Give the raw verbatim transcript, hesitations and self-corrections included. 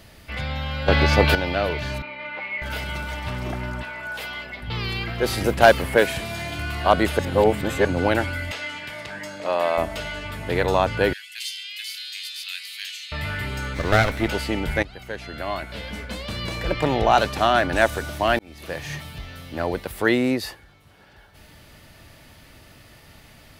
Like there's something in those. This is the type of fish I'll be fishing over in the winter. Uh, they get a lot bigger. But a lot of people seem to think the fish are gone. Got to put in a lot of time and effort to find these fish. You know, with the freeze,